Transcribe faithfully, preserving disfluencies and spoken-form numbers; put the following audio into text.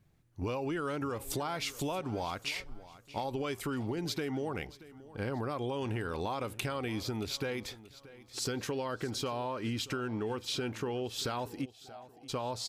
Well, we are under a flash flood watch all the way through Wednesday morning. And we're not alone here. A lot of counties in the state, central Arkansas, eastern, north central, southeast Arkansas,